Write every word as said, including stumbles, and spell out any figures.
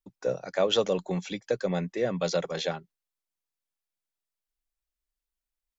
dubte a causa del conflicte que manté amb Azerbaidjan.